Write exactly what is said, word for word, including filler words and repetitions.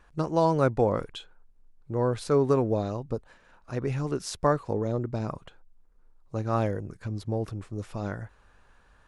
Not long I bore it, nor so little while, but I beheld it sparkle round about, like iron that comes molten from the fire.